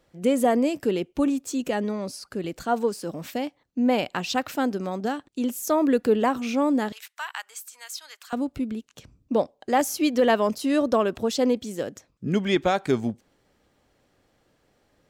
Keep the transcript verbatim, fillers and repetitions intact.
Des années que les politiques annoncent que les travaux seront faits, mais à chaque fin de mandat, il semble que l'argent n'arrive pas à destination des travaux publics. Bon, la suite de l'aventure dans le prochain épisode. N'oubliez pas que vous